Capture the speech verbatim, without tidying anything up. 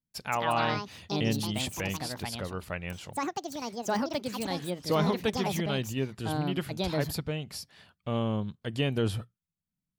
Ally, and niche banks Discover Financial. So I hope that gives you an idea. So I hope that gives you an idea. So I hope that gives you an idea that there's many different types of banks. Um, again, there's